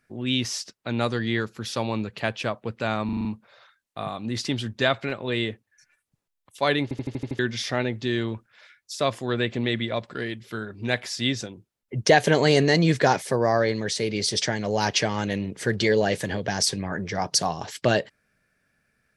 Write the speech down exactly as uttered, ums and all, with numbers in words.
least another year for someone to catch up with them. Um, these teams are definitely fighting. They're just trying to do stuff where they can maybe upgrade for next season. Definitely. And then you've got Ferrari and Mercedes just trying to latch on and for dear life and hope Aston Martin drops off. But